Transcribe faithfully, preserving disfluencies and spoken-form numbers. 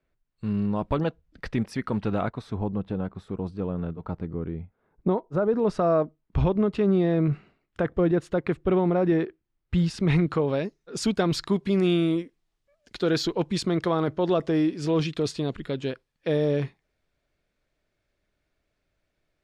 No a poďme k tým cvikom, teda ako sú hodnotené, ako sú rozdelené do kategórií. No, zaviedlo sa hodnotenie, tak povediac, také v prvom rade písmenkové. Sú tam skupiny, ktoré sú opísmenkované podľa tej zložitosti, napríklad, že E,